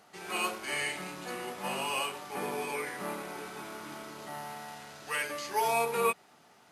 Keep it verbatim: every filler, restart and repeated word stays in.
Nothing too hard for you when trouble